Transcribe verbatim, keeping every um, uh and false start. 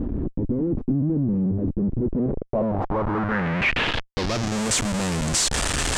Although its Indian name has been taken from its lovely range, the loveliness remains.